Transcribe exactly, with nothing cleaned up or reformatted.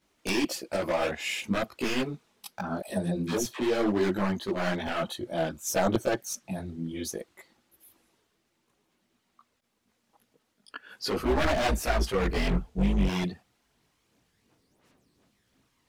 eight of our shmup game, uh, and in this video we're going to learn how to add sound effects and music. So if we want to add sounds to our game, we need